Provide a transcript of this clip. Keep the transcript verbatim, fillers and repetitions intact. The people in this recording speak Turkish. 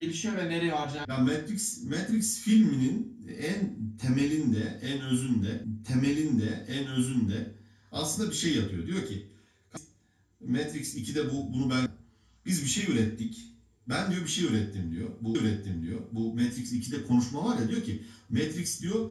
gelişiyor ve nereye varacağını. Ya Matrix, Matrix filminin en temelinde, en özünde, temelinde, en özünde aslında bir şey yatıyor. Diyor ki Matrix iki'de bu bunu ben biz bir şey ürettik. Ben diyor bir şey ürettim diyor. Bu ürettim diyor. Bu Matrix iki'de konuşma var ya, diyor ki Matrix diyor